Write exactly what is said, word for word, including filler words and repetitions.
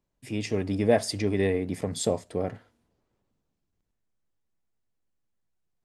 feature di diversi giochi de- di From Software.